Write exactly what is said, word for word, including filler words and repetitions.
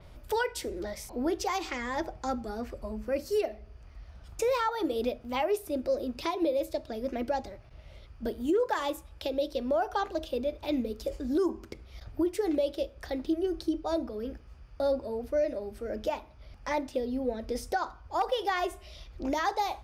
fortune list, which I have above over here. This is how I made it very simple in ten minutes to play with my brother. But you guys can make it more complicated and make it looped, which would make it continue keep on going over and over again until you want to stop. Okay guys, now that